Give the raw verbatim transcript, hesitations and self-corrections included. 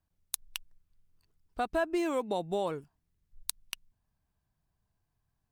Papa bi robɔ ball.